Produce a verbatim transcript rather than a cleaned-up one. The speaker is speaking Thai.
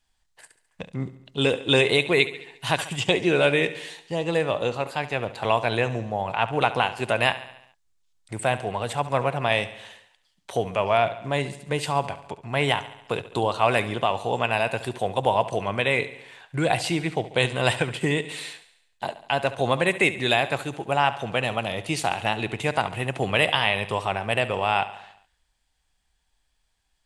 เลยเลยเอ็กไปอีกหักกันเยอะอยู่แล้วนี้ใช่ก็เลยแบบเออค่อนข้างจะแบบทะเลาะกันเรื่องมุมมองอ่ะพูดหลักๆคือตอนเนี้ยคือแฟนผมมันก็ชอบกันว่าทำไมผมแบบว่าไม่ไม่ชอบแบบไม่อยากเปิดตัวเขาอะไรอย่างนี้หรือเปล่าเขาก็มานานแล้วแต่คือผมก็บอกว่าผมมันไม่ได้ด้วยอาชีพที่ผมเป็นอะไรแบบนี้อ่ะอ่ะแต่ผมมันไม่ได้ติดอยู่แล้วแต่คือเวลาผมไปไหนมาไหนที่สาธารณะหรือไปเที่ยวต่างประเทศเนี่ยผมไม่ได้อายในตัวเขานะไม่ได้แบบว่า